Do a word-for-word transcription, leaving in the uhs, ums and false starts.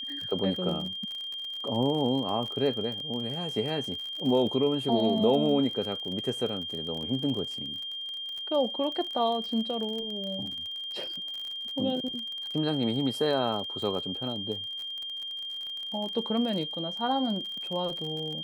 그러다 보니까 아이고. "어어 아 그래, 그래. 어 해야지, 해야지." 뭐 그런 식으로 어어어. 넘어오니까 자꾸 밑에 사람들이 너무 힘든 거지. 그 그렇겠다 진짜로. 음. 음 보면은 팀장님이 힘이 세야 부서가 좀 편한데 어 또 그런 면이 있구나. 사람은 좋아도